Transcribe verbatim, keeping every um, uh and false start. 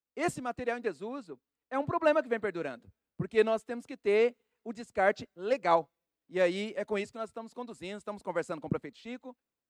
esse material em desuso é um problema que vem perdurando, porque nós temos que ter o descarte legal. E aí é com isso que nós estamos conduzindo, estamos conversando com o prefeito Chico,